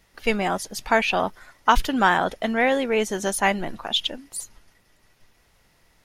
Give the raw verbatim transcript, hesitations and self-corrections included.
females is partial, often mild, and rarely raises assignment questions.